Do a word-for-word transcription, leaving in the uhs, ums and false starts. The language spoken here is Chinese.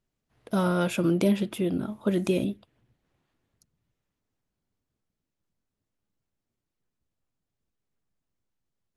呃，什么电视剧呢？或者电影？